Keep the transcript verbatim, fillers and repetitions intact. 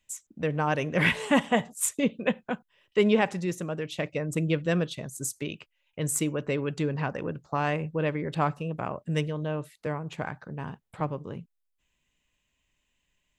they're nodding their heads, you know, then you have to do some other check-ins and give them a chance to speak and see what they would do and how they would apply whatever you're talking about. And then you'll know if they're on track or not, probably.